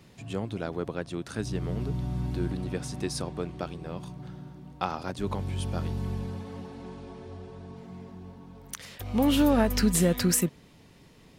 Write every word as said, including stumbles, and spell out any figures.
étudiant de la web radio treizième Monde de l'Université Sorbonne Paris-Nord à Radio Campus Paris. Bonjour à toutes et à tous et